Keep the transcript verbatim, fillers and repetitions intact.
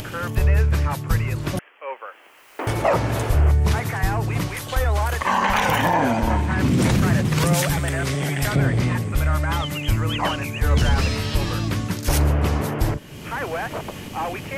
curved it is and how pretty it looks. Over. Hi, Kyle. We, we play a lot of different sometimes we try to throw M and M's to each other and catch them in our mouths, which is really fun in zero gravity. Over. Hi, Wes. Uh, we can't